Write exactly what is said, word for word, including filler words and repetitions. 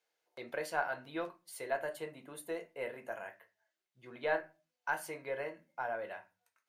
Enpresa handiok zelatatzen dituzte herritarrak, Julian Assengeren arabera.